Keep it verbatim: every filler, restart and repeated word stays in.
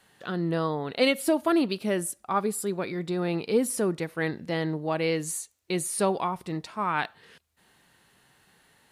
unknown. And it's so funny because obviously what you're doing is so different than what is is so often taught.